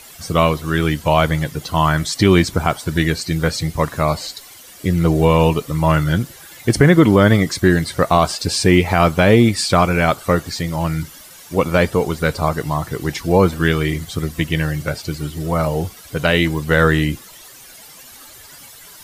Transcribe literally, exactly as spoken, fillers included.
that I was really vibing at the time. Still is perhaps the biggest investing podcast in the world at the moment. It's been a good learning experience for us to see how they started out focusing on what they thought was their target market, which was really sort of beginner investors as well. But they were very